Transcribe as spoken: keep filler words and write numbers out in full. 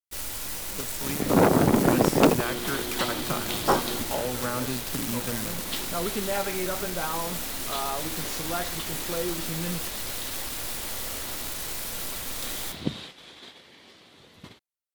The fleet of crisp and accurate track times, all rounded to even length. Now we can navigate up and down, uh, we can select, we can play, we can mimic